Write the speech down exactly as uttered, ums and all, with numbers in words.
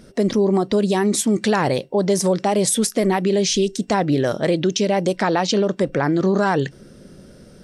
pentru următorii ani sunt clare: o dezvoltare sustenabilă și echitabilă, reducerea decalajelor pe plan rural,